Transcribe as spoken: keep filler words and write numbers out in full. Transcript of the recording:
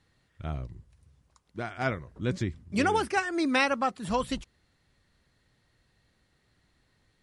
Um, I, I don't know. Let's see. You know what's gotten me mad about this whole situation?